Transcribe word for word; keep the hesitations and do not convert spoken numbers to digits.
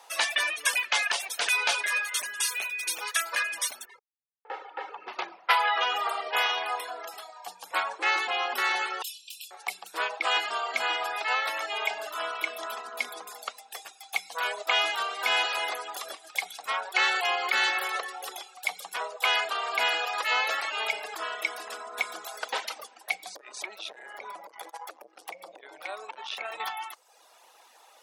This is you. You know the shape.